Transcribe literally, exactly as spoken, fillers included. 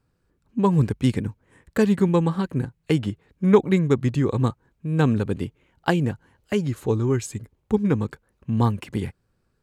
ꯃꯉꯣꯟꯗ ꯄꯤꯒꯅꯨ꯫ ꯀꯔꯤꯒꯨꯝꯕ ꯃꯍꯥꯛꯅ ꯑꯩꯒꯤ ꯅꯣꯛꯅꯤꯡꯕ ꯚꯤꯗꯤꯑꯣ ꯑꯃ ꯅꯝꯂꯕꯗꯤ, ꯑꯩꯅ ꯑꯩꯒꯤ ꯐꯣꯂꯣꯋꯔꯁꯤꯡ ꯄꯨꯝꯅꯃꯛ ꯃꯥꯡꯈꯤꯕ ꯌꯥꯏ꯫